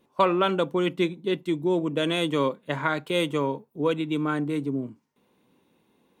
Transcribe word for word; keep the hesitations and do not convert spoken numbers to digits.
hollande politique ƴetti goobu daneejo e haakeejo waɗi ɗi mandeji mum